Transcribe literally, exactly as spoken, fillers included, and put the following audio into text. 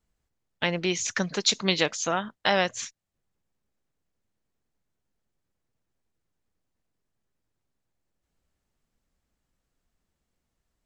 Hani bir sıkıntı çıkmayacaksa. Evet.